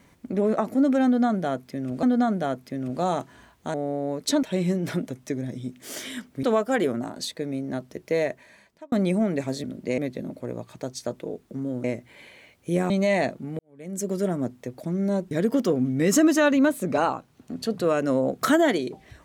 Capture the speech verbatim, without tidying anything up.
どういうあこのブランドなんだっていうのがブランドなんだっていうのがあのちゃんと大変なんだってぐらいと分かるような仕組みになってて、多分日本で初めてのこれは形だと思うので、いやねもう連続ドラマってこんなやることめちゃめちゃありますが、ちょっとあのかなり